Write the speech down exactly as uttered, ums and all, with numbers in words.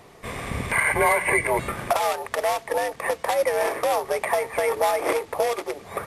No signal. Oh, good afternoon to Peter as well, V K three Y U Portable.